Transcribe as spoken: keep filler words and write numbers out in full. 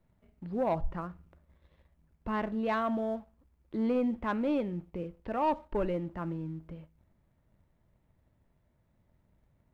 vuota. Parliamo lentamente, troppo lentamente.